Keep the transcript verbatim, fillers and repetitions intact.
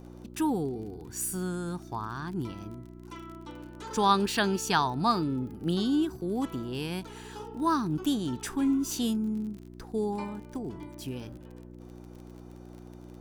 祝思华年。庄生晓梦迷蝴蝶，望帝春心托杜鹃。